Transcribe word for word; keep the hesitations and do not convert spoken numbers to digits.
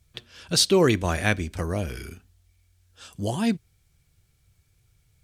A story by Abby Perot. Why